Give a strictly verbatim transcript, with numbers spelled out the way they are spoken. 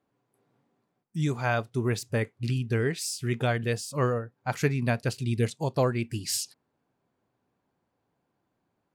you have to respect leaders regardless, or actually not just leaders, authorities.